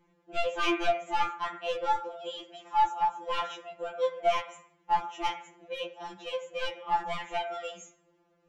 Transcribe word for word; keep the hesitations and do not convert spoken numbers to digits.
They find themselves unable to leave because of large government debts, contracts made against them or their families.